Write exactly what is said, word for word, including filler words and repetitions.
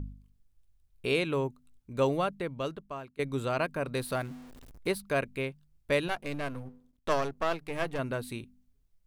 ਇਹ ਲੋਕ ਗਊਆਂ ਤੇ ਬਲਦ ਪਾਲ ਕੇ ਗੁਜ਼ਾਰਾ ਕਰਦੇ ਸਨ, ਇਸ ਕਰਕੇ ਪਹਿਲਾਂ ਇਨ੍ਹਾਂ ਨੂੰ ਧੌਲਪਾਲ ਕਿਹਾ ਜਾਂਦਾ ਸੀ।